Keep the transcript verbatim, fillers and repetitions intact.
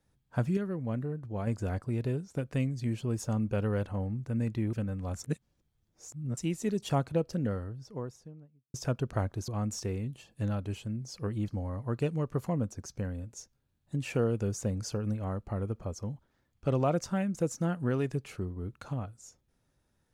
Have you ever wondered why exactly it is that things usually sound better at home than they do even in lessons? It's easy to chalk it up to nerves or assume that you just have to practice on stage, in auditions, or even more, or get more performance experience. And sure, those things certainly are part of the puzzle, but a lot of times that's not really the true root cause.